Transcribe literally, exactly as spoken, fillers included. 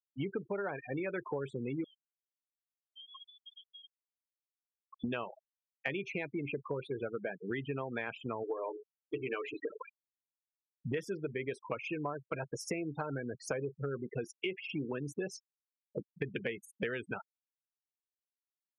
You could put her on any other course and then you... No. Any championship course there's ever been, regional, national, world, you know she's going to win. This is the biggest question mark, but at the same time, I'm excited for her because if she wins this, the debates, there is none.